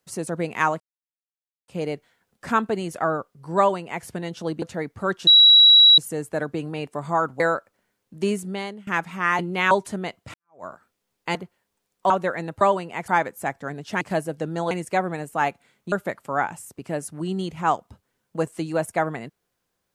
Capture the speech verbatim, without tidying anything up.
are being allocated. Companies are growing exponentially, military purchases that are being made for hardware. These men have had now ultimate power, and oh, they're in the growing private sector in the China because of the Chinese government is like perfect for us because we need help with the U S government.